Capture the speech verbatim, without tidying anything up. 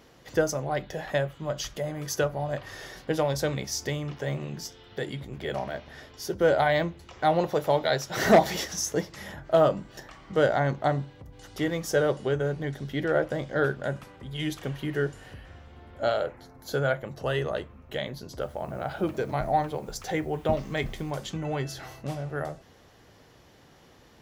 it doesn't like to have much gaming stuff on it. There's only so many Steam things that you can get on it. So, but I am I want to play Fall Guys, obviously. Um, but I'm I'm getting set up with a new computer, I think, or a used computer, uh, so that I can play like games and stuff on it. I hope that my arms on this table don't make too much noise whenever I